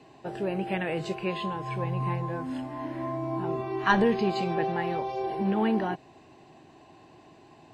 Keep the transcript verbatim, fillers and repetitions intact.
through any kind of education or through any kind of um, other teaching, but my knowing God.